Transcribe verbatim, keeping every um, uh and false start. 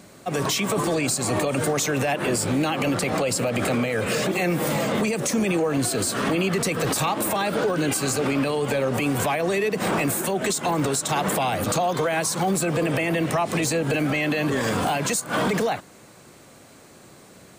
The chief of police is the code enforcer. That is not going to take place if I become mayor. And we have too many ordinances. We need to take the top five ordinances that we know that are being violated and focus on those top five. Tall grass, homes that have been abandoned, properties that have been abandoned, uh, just neglect.